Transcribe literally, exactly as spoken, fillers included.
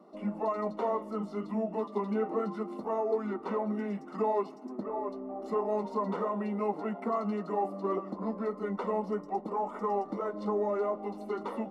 Kiwają palcem, że długo to nie będzie trwało, jebią mnie i groźby. Przełączam graminowy Kanye gospel. Lubię ten krążek, bo trochę odleciał, a ja to w sercu